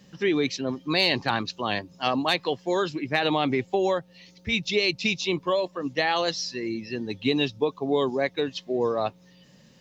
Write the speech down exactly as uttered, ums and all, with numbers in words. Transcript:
three weeks, and man, time's flying. Uh, Michael Fors, we've had him on before. He's P G A teaching pro from Dallas. He's in the Guinness Book of World Records for uh,